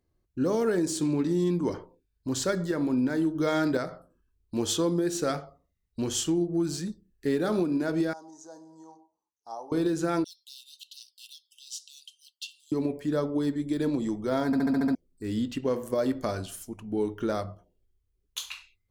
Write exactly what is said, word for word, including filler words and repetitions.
Lawrence Mulindwa musajja munnayuganda, musomesa, musuubuzi era munnabyamizannyo aweereza y'omupiira gw'ebigere mu Uganda eyitibwa Vipers Football Club.